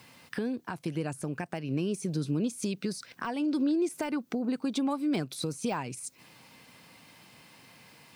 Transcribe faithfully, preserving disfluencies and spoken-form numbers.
C A M, a Federação Catarinense dos Municípios, além do Ministério Público e de Movimentos Sociais.